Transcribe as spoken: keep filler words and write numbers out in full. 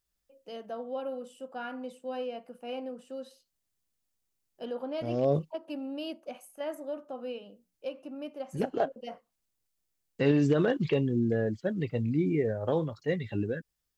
دوروا وشك عني شوية كفاياني وشوش. الأغنية دي كان اه. فيها كمية إحساس غير طبيعي. ايه كمية الإحساس لا لا، الحلو ده. زمان كان ال- الفن كان ليه رونق تاني، خلي بالك.